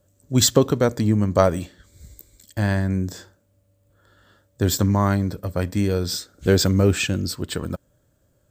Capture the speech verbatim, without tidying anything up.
We spoke about the human body, and there's the mind of ideas, there's emotions, which are in the